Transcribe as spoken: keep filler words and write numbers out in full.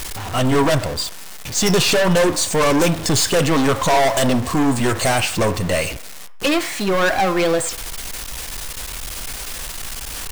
on your rentals. See the show notes for a link to schedule your call and improve your cash flow today. If you're a real estate